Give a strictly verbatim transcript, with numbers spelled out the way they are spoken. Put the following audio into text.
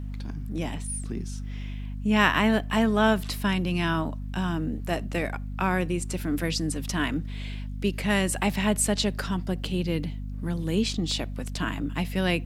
time. Yes. Please. Yeah, I I loved finding out um, that there are these different versions of time, because I've had such a complicated relationship with time. I feel like